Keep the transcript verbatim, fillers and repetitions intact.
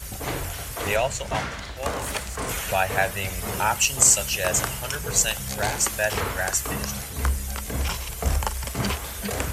They also offer quality by having options such as one hundred percent grass-fed and grass-finished